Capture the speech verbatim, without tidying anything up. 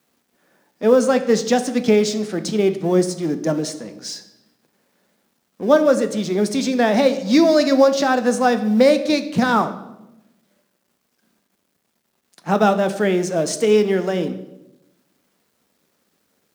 It was like this justification for teenage boys to do the dumbest things. What was it teaching? It was teaching that, hey, you only get one shot at this life, make it count. How about that phrase, uh, stay in your lane?